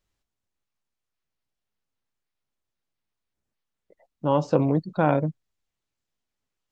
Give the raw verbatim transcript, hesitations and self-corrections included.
Nossa, muito caro.